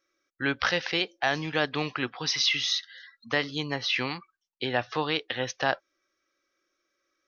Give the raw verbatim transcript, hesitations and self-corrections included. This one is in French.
Le préfet annula donc le processus d'aliénation et la forêt resta